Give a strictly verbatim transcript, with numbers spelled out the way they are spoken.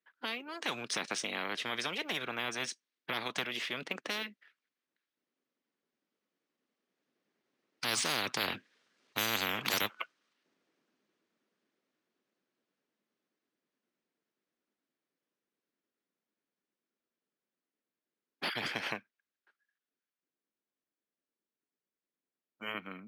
Aí não deu muito certo, assim. Eu tinha uma visão de livro, né? Às vezes, pra roteiro de filme tem que ter. Exato, é. Uhum, era. Uhum.